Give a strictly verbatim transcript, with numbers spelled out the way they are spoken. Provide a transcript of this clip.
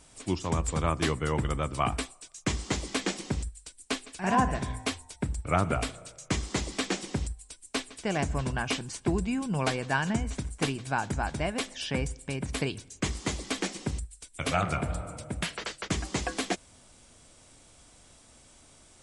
slušalaca Radio Beograda dva. Radar. Radar. Telefon u našem studiju nula jedanaest tri dva dva devet šest pet tri. Radar.